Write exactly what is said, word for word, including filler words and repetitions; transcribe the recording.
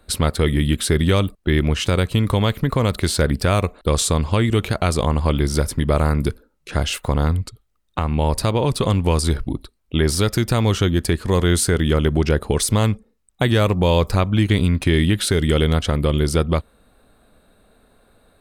قسمت‌های یک سریال به مشترکین کمک می‌کند که سریع‌تر داستان‌هایی را که از آنها لذت می‌برند کشف کنند، اما تبعات آن واضح بود. لذت تماشای تکرار سریال بوجک هورسمن اگر با تبلیغ این که یک سریال نچندان لذت بخش